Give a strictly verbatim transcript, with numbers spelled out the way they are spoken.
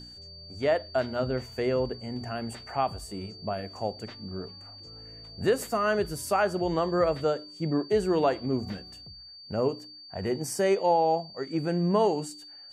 Yet another failed end times prophecy by a cultic group. This time it's a sizable number of the Hebrew Israelite movement. Note, I didn't say all or even most,